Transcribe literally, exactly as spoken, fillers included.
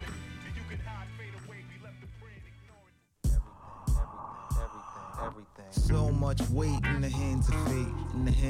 You can hide, fade away, we left the print, ignore it. Everything, everything, everything, everything. So much weight in the hands of fate, in the hands